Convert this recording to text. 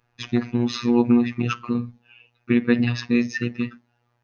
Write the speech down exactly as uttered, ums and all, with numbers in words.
усмехнулся злобной усмешкою, приподняв свои цепи.